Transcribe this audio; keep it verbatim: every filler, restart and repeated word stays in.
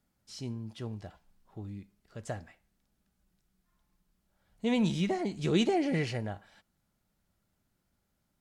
心中的呼吁和赞美。因为你一旦有一件事是什么呢？